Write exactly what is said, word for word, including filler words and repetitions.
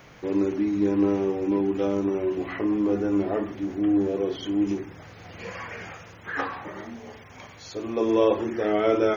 ونبينا ومولانا محمدا عبده ورسوله صلى الله تعالى